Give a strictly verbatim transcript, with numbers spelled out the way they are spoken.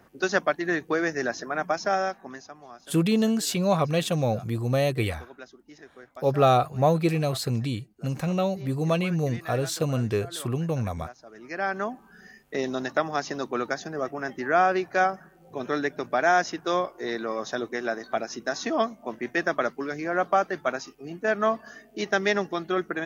Entonces, a partir del jueves de la semana pasada, comenzamos a hacer... जुदि नों सिङाव हाबनाय समाव बिगुमाया गैया, अब्ला मावगिरिनाव सोंदि नोंथांनाव बिगुमानि मुं आरो सोमोन्दो सुलुं दं नामा। En donde estamos haciendo colocación de vacuna antirrábica, control de ectoparásitos, eh, lo, o sea, lo que es la desparasitación, con pipeta para pulgas y garrapatas y parásitos internos, y también un control preventivo